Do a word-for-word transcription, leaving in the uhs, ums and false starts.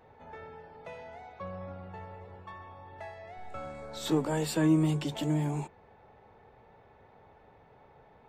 So guys अभी मैं kitchen में हूँ।